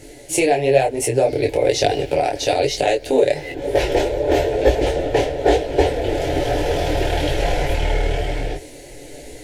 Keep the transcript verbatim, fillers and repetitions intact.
Ciljani radnici dobili povećanje plaća, ali šta je tu je?